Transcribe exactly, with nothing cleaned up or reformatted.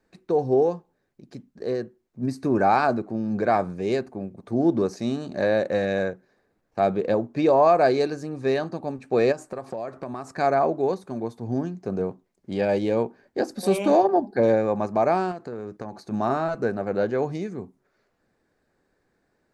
torrou e que é misturado com graveto, com tudo, assim, é, é, sabe? É o pior, aí eles inventam como, tipo, extra forte pra mascarar o gosto, que é um gosto ruim, entendeu? E aí eu... E as pessoas É, tomam, porque é mais barata, estão acostumadas, e na verdade é horrível.